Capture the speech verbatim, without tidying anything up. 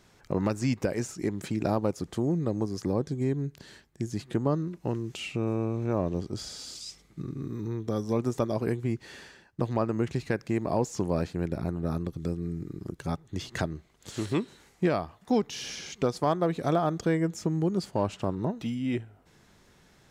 Aber man sieht, da ist eben viel Arbeit zu tun, da muss es Leute geben, die sich kümmern und äh, ja, das ist, da sollte es dann auch irgendwie nochmal eine Möglichkeit geben, auszuweichen, wenn der ein oder andere dann gerade nicht kann. Mhm. Ja, gut, das waren, glaube ich, alle Anträge zum Bundesvorstand, ne? Die